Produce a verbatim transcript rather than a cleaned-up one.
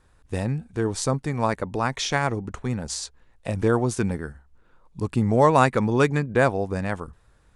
Then there was something like a black shadow between us, and there was the nigger, looking more like a malignant devil than ever.